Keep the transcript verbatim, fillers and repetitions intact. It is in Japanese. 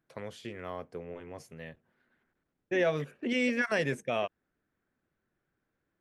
楽しいなって思いますね。で、いや、不思議じゃないですか。